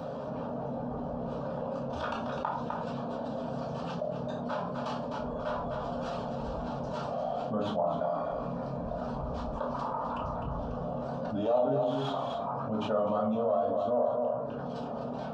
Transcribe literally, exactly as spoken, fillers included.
Verse one. The elders which are among you I exhort,